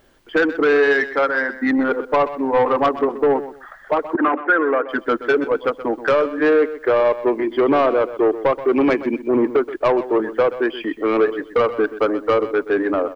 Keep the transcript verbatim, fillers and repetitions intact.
centre care din patru au rămas doar două. Fac un apel la cetățeni cu această ocazie ca aprovizionarea să o facă numai din unități autorizate și înregistrate sanitar-veterinar.